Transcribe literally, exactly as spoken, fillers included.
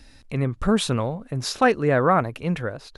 an impersonal and slightly ironic interest.